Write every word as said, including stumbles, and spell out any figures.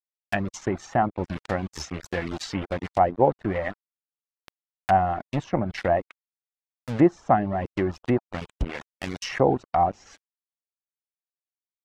and it says samples in parentheses there, you see. But if I go to a uh, instrument track, this sign right here is different here, and it shows us